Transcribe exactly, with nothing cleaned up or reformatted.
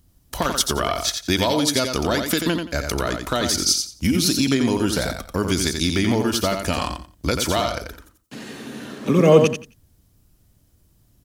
Parts Garage. They've always got the right fitment at the right prices. Use the eBay Motors app or visit ebay motors dot com. Let's ride. Allora oggi